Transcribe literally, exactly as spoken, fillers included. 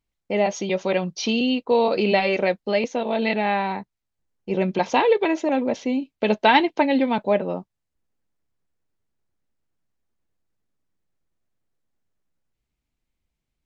Era si yo fuera un chico y la irreplaceable era irreemplazable, parece algo así. Pero estaba en español, yo me acuerdo.